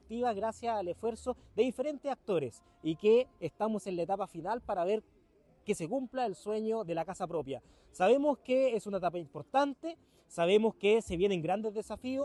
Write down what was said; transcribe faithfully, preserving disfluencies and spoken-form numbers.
efectiva gracias al esfuerzo de diferentes actores y que estamos en la etapa final para ver que se cumpla el sueño de la casa propia. Sabemos que es una etapa importante, sabemos que se vienen grandes desafíos.